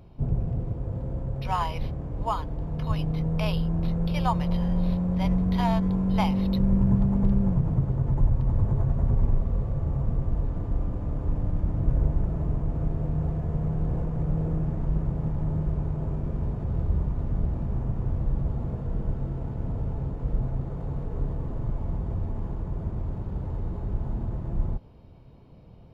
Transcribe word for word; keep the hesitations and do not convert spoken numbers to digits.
Drive one point eight kilometers, then turn left.